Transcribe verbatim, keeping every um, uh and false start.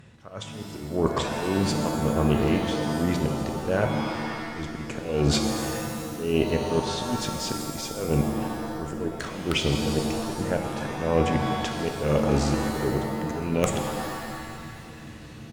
Costumes that wore clothes on the, on the apes. The reason it did that is because they, in those suits in sixty-seven, were very cumbersome, and they didn't have the technology to make uh, a zip that was good enough to